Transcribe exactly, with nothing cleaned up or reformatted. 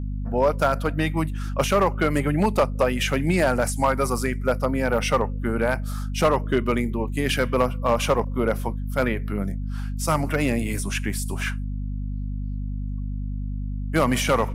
tehát hogy még úgy a sarokkő még úgy mutatta is, hogy milyen lesz majd az az épület, ami erre a sarokkőre, sarokkőből indul ki, és ebből a, a sarokkőre fog felépülni. Számunkra ilyen Jézus Krisztus. Ő a mi sarok